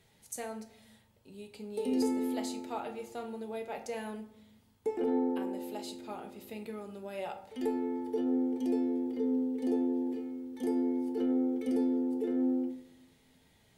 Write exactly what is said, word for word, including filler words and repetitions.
sound. You can use the fleshy part of your thumb on the way back down and the fleshy part of your finger on the way up.